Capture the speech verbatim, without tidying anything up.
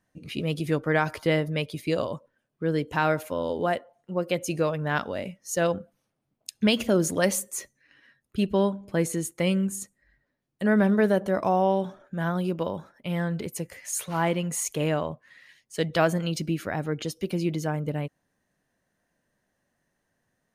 make you feel productive, make you feel really powerful? What what gets you going that way? So make those lists, people, places, things, and remember that they're all malleable and it's a sliding scale. So it doesn't need to be forever just because you designed it.